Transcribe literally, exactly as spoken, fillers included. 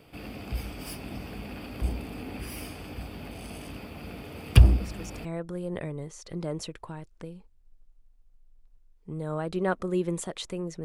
Was terribly in earnest and answered quietly, "No, I do not believe in such things,